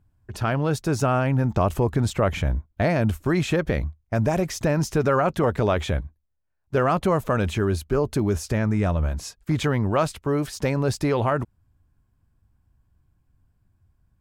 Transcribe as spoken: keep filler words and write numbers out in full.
Timeless design and thoughtful construction, and free shipping, and that extends to their outdoor collection. Their outdoor furniture is built to withstand the elements, featuring rust-proof stainless steel hardware.